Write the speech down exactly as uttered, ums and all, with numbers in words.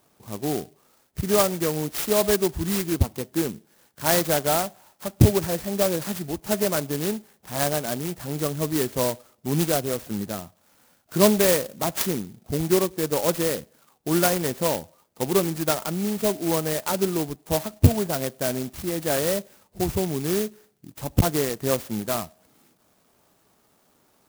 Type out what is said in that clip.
하고 필요한 경우 취업에도 불이익을 받게끔 가해자가 학폭을 할 생각을 하지 못하게 만드는 다양한 안이 당정협의에서 논의가 되었습니다. 그런데 마침 공교롭게도 어제 온라인에서 더불어민주당 안민석 의원의 아들로부터 학폭을 당했다는 피해자의 호소문을 접하게 되었습니다.